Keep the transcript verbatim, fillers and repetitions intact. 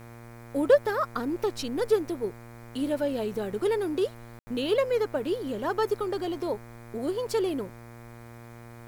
ఉడుత అంత చిన్న జంతువు ఇరవై ఐదు అడుగుల నుండి నేలమీద పడి ఎలా బతికుండగలదో ఊహించలేను.